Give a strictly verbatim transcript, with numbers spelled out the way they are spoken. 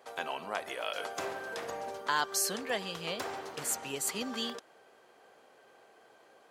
and on radio. आप सुन रहे हैं एस बी एस हिंदी